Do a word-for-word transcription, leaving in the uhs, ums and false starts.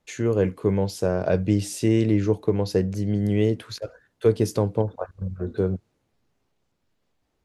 Elle commence à à baisser, les jours commencent à diminuer, tout ça. Toi, qu'est-ce que tu en penses, par exemple, comme